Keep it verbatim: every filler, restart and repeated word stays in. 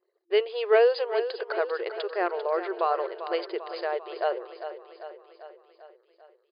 Then he rose and went to the cupboard and took out a larger bottle and placed it beside the other.